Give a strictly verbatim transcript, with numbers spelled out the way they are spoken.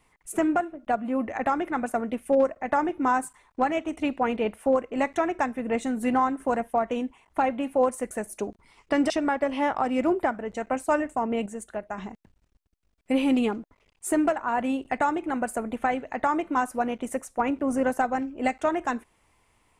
Symbol W, atomic number seventy-four, atomic mass one eighty-three point eight four, electronic configuration xenon four f fourteen, five d four six s two. Tungsten metal है और ये room temperature पर solid form में exist करता है. Rhenium, symbol R E, atomic number seventy-five, atomic mass one eighty-six point two zero seven, electronic configuration